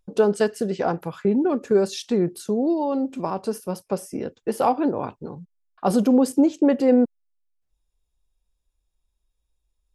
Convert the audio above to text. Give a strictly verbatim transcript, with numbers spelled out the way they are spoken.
Dann setzt du dich einfach hin und hörst still zu und wartest, was passiert. Ist auch in Ordnung. Also du musst nicht mit dem